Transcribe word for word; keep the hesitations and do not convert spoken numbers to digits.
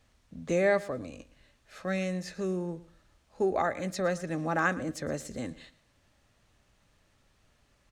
there for me. Friends who who are interested in what I'm interested in.